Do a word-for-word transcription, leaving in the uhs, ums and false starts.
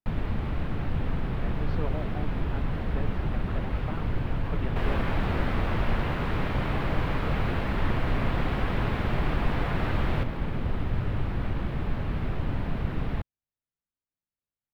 Elles ne seront rendues incomplètes qu'après la fin de la Première Guerre mondiale.